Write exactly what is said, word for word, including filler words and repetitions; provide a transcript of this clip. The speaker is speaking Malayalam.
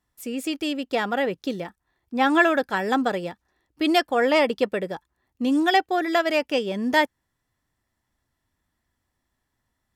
സി.സി.ടി.വി. ക്യാമറ വെക്കില്ല, ഞങ്ങളോട് കള്ളം പറയാ, പിന്നെ കൊള്ളയടിക്കപ്പെടുക, നിങ്ങളെപ്പോലുള്ളവരെയൊക്കെ എന്താ